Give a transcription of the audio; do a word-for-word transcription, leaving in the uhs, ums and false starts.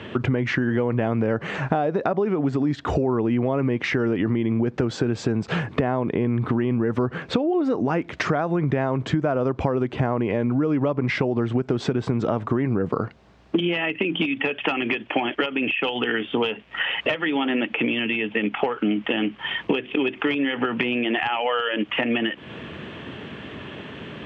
to make sure you're going down there. Uh, I believe it was at least quarterly. You want to make sure that you're meeting with those citizens down in Green River. So what was it like traveling down to that other part of the county and really rubbing shoulders with those citizens of Green River? Yeah, I think you touched on a good point. Rubbing shoulders with everyone in the community is important. And with, with Green River being an hour and ten minute